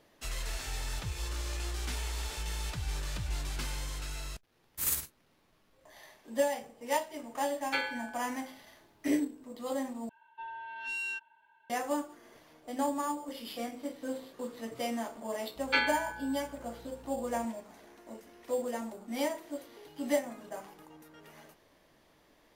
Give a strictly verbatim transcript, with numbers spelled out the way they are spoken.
Здравейте, сега ще ви покажа как да си направим подводен вулкан. Трябва едно малко шишенце с оцветена гореща вода и някакъв съд по-голямо по-голямо от нея с студена вода.